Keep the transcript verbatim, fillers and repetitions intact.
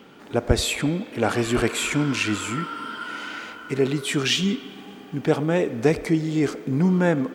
la passion et la résurrection de Jésus. Et la liturgie nous permet d'accueillir nous-mêmes